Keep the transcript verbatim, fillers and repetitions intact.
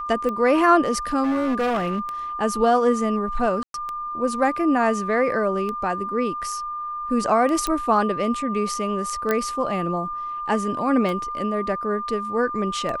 That the greyhound is comely going, as well as in repose, was recognized very early by the Greeks, whose artists were fond of introducing this graceful animal as an ornament in their decorative workmanship.